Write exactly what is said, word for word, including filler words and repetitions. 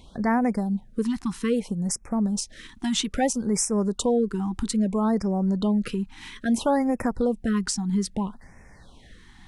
and Anne again, with little faith in this promise, though she presently saw the tall girl putting a bridle on the donkey and throwing a couple of bags on his back.